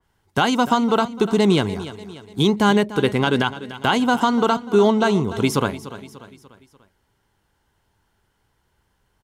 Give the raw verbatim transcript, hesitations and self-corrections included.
大和ファンドラッププレミアムやインターネットで手軽な大和ファンドラップオンラインを取り揃え、